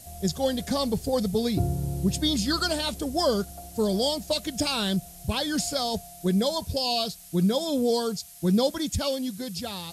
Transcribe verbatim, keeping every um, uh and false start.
is going to come before the belief, which means you're going to have to work for a long fucking time by yourself with no applause, with no awards, with nobody telling you good job.